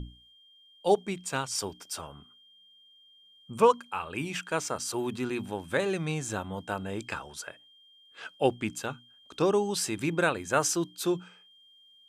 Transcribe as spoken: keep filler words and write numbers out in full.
Opica sudcom. Vlk a líška sa súdili vo veľmi zamotanej kauze. Opica, ktorú si vybrali za sudcu,